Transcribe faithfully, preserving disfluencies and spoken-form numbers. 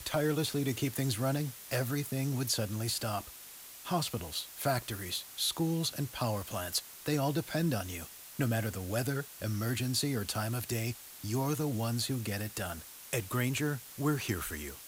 tirelessly to keep things running, everything would suddenly stop. Hospitals, factories, schools, and power plants, they all depend on you. No matter the weather, emergency, or time of day, you're the ones who get it done. At Grainger, we're here for you